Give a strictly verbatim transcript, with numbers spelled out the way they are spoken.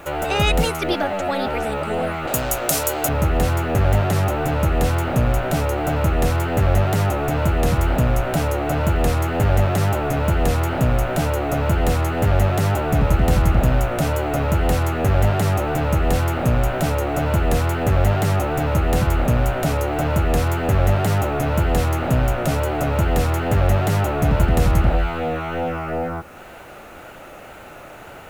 It needs to be about twenty percent cooler.